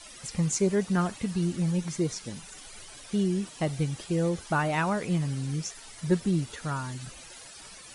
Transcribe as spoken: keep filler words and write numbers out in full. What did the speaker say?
is considered not to be in existence. He had been killed by our enemies, the Bee tribe.